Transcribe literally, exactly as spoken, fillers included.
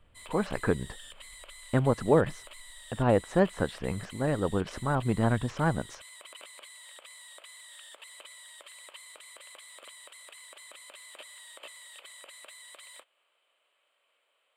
Of course I couldn't. And what's worse, if I had said such things, Layla would have smiled me down into silence.